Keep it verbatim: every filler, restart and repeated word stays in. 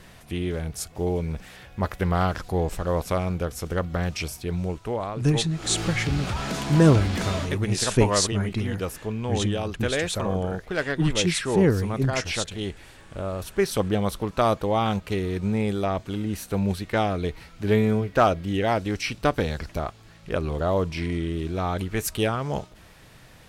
Stevens con Mark DeMarco, Pharoah Sanders, Dra Majesty e molto altro. There's an expression of melancholy e quindi tra poco avremo i Creedence con noi al telefono. Quella che arriva è Shores, una traccia che Uh, spesso abbiamo ascoltato anche nella playlist musicale delle novità di Radio Città Aperta, e allora oggi la ripeschiamo